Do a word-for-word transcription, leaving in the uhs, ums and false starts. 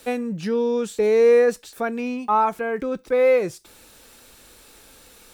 Juice tastes funny after toothpaste.